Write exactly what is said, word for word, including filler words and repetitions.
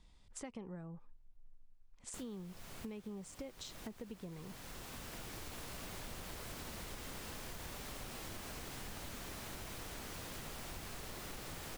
Second row. Seamed, making a stitch at the beginning.